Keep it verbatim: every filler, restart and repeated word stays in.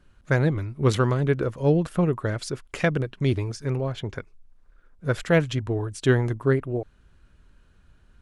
Van Emmon was reminded of old photographs of cabinet meetings in Washington, of strategy boards during the Great War.